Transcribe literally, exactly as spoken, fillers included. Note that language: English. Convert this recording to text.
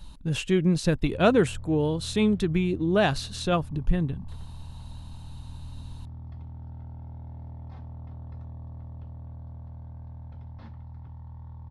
The students at the other school seemed to be less self-dependent.